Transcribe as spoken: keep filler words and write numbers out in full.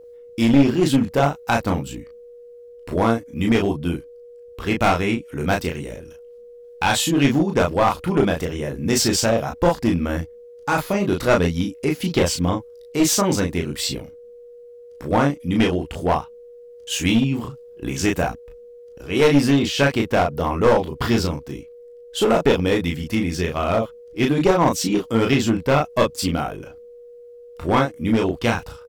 et les résultats attendus. Point numéro deux. Préparez le matériel. Assurez-vous d'avoir tout le matériel nécessaire à portée de main afin de travailler efficacement et sans interruption. Point numéro trois. Suivre les étapes. Réalisez chaque étape dans l'ordre présenté. Cela permet d'éviter les erreurs et de garantir un résultat optimal. Point numéro quatre.